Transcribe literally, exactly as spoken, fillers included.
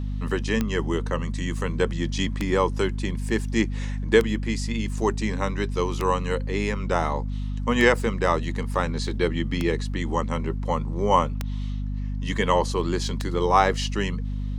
Virginia. We're coming to you from W G P L thirteen fifty, W P C E fourteen hundred. Those are on your A M dial. On your F M dial, you can find us at W B X B one hundred point one. You can also listen to the live stream